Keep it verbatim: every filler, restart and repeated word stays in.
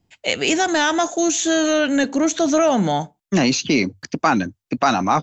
Ε, είδαμε άμαχους νεκρούς στο δρόμο. Ναι, ισχύει. Χτυπάνε. Χτυπάνε αμάχους.